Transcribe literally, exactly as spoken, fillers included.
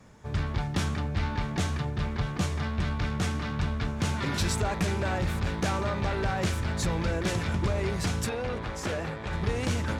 Just like a knife down on my life, so many ways to set me